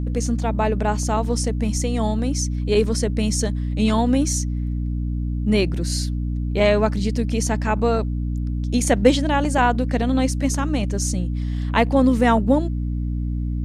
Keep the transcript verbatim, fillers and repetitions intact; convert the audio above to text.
Você pensa no trabalho braçal, você pensa em homens, e aí você pensa em homens negros. E aí eu acredito que isso acaba... Isso é bem generalizado, querendo ou não, esse pensamento, assim. Aí quando vem alguma